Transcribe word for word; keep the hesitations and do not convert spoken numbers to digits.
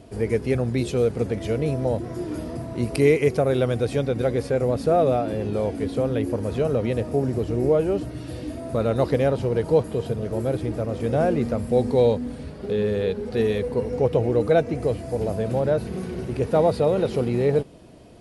De que tiene un viso de proteccionismo y que esta reglamentación tendrá que ser basada en lo que son la información, los bienes públicos uruguayos, para no generar sobrecostos en el comercio internacional y tampoco eh, te, costos burocráticos por las demoras, y que está basado en la solidez del